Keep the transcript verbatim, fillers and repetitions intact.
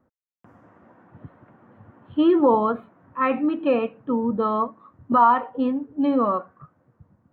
He was admitted to the bar in New York.